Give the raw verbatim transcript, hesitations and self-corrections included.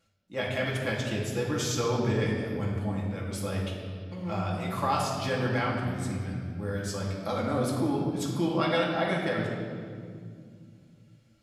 Yeah, Cabbage Patch Kids, they were so big at one point that it was like, mm-hmm. uh, it crossed gender boundaries even, where it's like, oh no, it's cool, it's cool, I got, I got a cabbage.